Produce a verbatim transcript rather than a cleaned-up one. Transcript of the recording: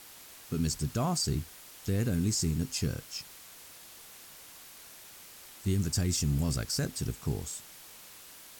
but Mister Darcy they had only seen at church. The invitation was accepted, of course,